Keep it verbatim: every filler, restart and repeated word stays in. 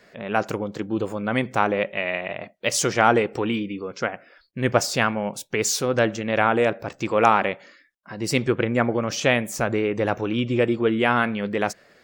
eh, l'altro contributo fondamentale è, è sociale e politico, cioè noi passiamo spesso dal generale al particolare. Ad esempio prendiamo conoscenza de- della politica di quegli anni o della